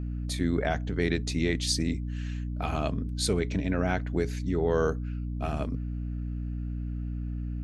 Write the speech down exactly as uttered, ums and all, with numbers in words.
to activated T H C, um, so it can interact with your um,